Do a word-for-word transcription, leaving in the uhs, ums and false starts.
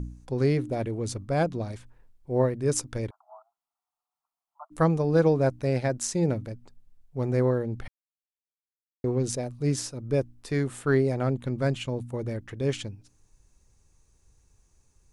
believed that it was a bad life or a dissipated one, but from the little that they had seen of it when they were in Paris, it was at least a bit too free and unconventional for their traditions.